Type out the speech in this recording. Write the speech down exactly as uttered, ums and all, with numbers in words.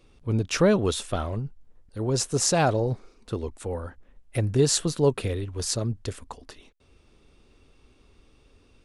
When the trail was found, there was the saddle to look for, and this was located with some difficulty.